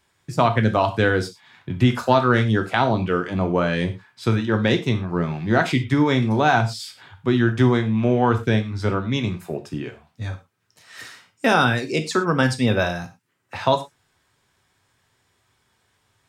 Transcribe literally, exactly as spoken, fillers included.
talking about there is decluttering your calendar in a way so that you're making room. You're actually doing less, but you're doing more things that are meaningful to you. Yeah. Yeah. It sort of reminds me of a health